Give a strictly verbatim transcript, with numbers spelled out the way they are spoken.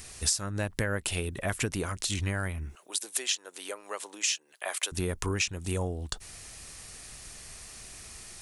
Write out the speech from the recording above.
Yes, on that barricade after the octogenarian was the vision of the young revolution after the apparition of the old.